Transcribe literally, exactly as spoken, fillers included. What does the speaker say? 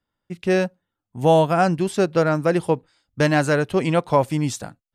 که واقعا دوستت دارن ولی خب به نظر تو اینا کافی نیستن.